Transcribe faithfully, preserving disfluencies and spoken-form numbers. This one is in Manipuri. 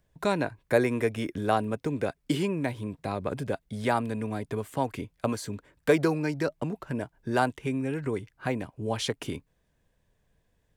ꯑꯍꯣꯀꯥꯅ ꯀꯂꯤꯡꯒꯒꯤ ꯂꯥꯟ ꯃꯇꯨꯡꯗ ꯏꯍꯤꯡ ꯅꯥꯍꯤꯡ ꯇꯥꯕ ꯑꯗꯨꯗ ꯌꯥꯝꯅ ꯅꯨꯡꯉꯥꯏꯇꯕ ꯐꯥꯎꯈꯤ ꯑꯃꯁꯨꯡ ꯀꯩꯗꯧꯉꯩꯗ ꯑꯃꯨꯛ ꯍꯟꯅ ꯂꯥꯟꯊꯦꯡꯅꯔꯔꯣꯏ ꯍꯥꯏꯅ ꯋꯥꯁꯛꯈꯤ꯫